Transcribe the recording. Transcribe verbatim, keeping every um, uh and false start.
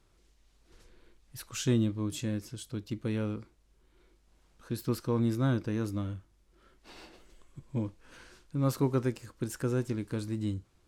искушение получается, что типа я... Христос сказал, не знаю, это я знаю. Вот. И насколько таких предсказателей каждый день.